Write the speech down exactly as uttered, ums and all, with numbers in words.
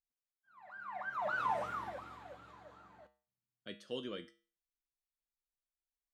I told you I